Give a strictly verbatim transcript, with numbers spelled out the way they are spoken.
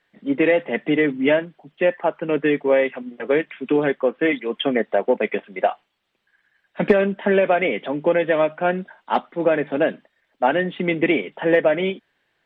이들의 대피를 위한 국제 파트너들과의 협력을 주도할 것을 요청했다고 밝혔습니다. 한편 탈레반이 정권을 장악한 아프간에서는 많은 시민들이 탈레반이